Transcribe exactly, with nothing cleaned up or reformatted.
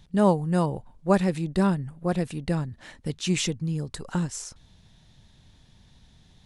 No, no, what have you done, what have you done, that you should kneel to us?"